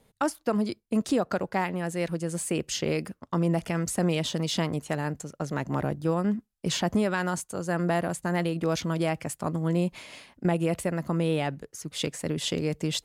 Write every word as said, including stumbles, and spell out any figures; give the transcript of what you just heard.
azt tudtam, hogy én ki akarok állni azért, hogy ez a szépség, ami nekem személyesen is ennyit jelent, az, az megmaradjon. És hát nyilván azt az ember aztán elég gyorsan, hogy elkezd tanulni, megérti ennek a mélyebb szükségszerűségét is.